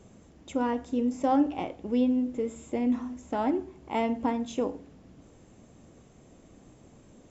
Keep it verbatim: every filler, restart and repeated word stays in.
Quah Kim Song Edwin Tessensohn and Pan Shou